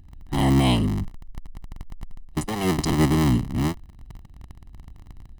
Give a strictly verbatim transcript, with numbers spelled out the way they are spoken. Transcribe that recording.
Her name. Is there nobody within you?